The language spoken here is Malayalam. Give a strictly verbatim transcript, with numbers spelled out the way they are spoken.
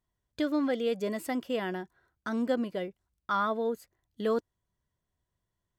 ഏറ്റവും വലിയ ജനസംഖ്യയാണ് അംഗമികൾ, ആവോസ്, ലോത്തൽ